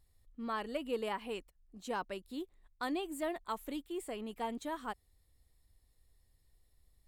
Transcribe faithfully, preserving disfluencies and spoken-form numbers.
मारले गेले आहेत, ज्यापैकी अनेक जण आफ्रिकी सैनिकांच्या हात